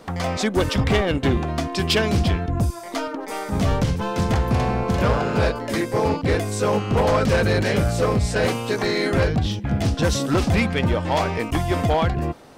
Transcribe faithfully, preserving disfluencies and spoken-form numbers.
See what you can do to change it. Don't let people get so poor that it ain't so safe to be rich. Just look deep in your heart and do your part.